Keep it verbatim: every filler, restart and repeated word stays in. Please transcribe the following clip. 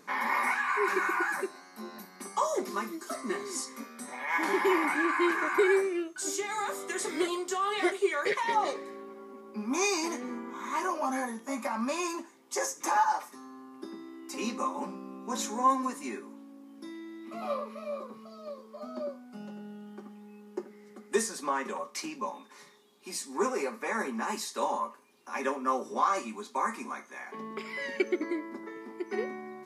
Oh, my goodness! Sheriff, there's a mean dog out here. Help! Mean? I don't want her to think I'm mean. Just tough. T-Bone, what's wrong with you? This is my dog, T-Bone. He's really a very nice dog. I don't know why he was barking like that.